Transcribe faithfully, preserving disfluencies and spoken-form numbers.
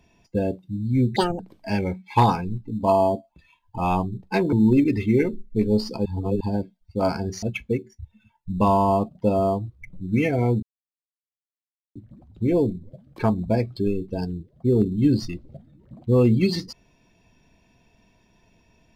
that you can ever find, but um, I'm going to leave it here because I don't have uh, any such pics. But uh, we are we'll come back to it and we'll use it. We'll use it